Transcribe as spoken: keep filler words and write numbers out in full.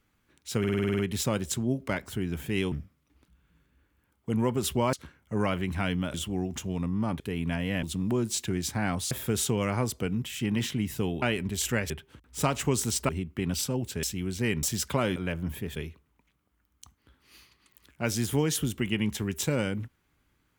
So we decided to walk back through the field. When Robert's wife, arriving home as were all torn and mud, fifteen a.m. and woods to his house, first saw her husband, she initially thought, and distressed. Such was the state he'd been assaulted. He was in his clothes at eleven fifty. As his voice was beginning to return,